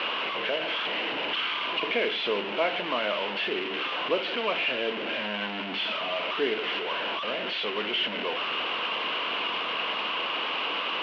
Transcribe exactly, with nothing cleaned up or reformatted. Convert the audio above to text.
Okay? Okay, so back in my L T, let's go ahead and uh, create a floor. All right, so we're just going to go